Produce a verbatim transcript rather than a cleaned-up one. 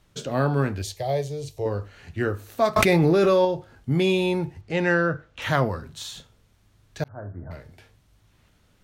armor and disguises for your fucking little, mean, inner cowards to hide behind.